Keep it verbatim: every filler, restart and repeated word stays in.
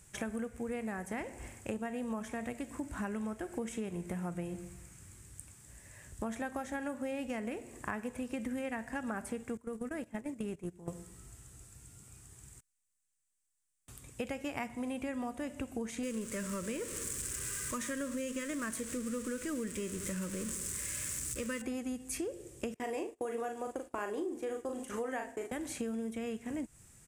মশলাগুলো পুড়ে না যায়। এবার এই মশলাটাকে খুব ভালো মতো কষিয়ে নিতে হবে। মশলা কষানো হয়ে গেলে আগে থেকে ধুয়ে রাখা মাছের টুকরোগুলো এখানে দিয়ে দেব। এটাকে এক মিনিটের মতো একটু কষিয়ে নিতে হবে। কষানো হয়ে গেলে মাছের টুকরোগুলোকে উল্টিয়ে দিতে হবে। এবার দিয়ে দিচ্ছি এখানে পরিমাণ মতো পানি, যেরকম ঝোল রাখতে চান সে অনুযায়ী এখানে